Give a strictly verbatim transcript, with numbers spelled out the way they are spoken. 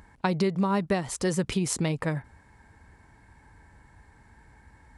I did my best as a peacemaker.